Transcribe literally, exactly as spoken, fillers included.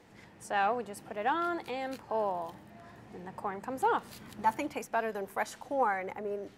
So we just put it on and pull, and the corn comes off. Nothing tastes better than fresh corn. I mean,